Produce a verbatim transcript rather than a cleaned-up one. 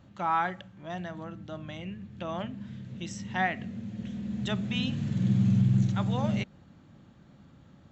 cart whenever the man turned his head. जब भी अब वो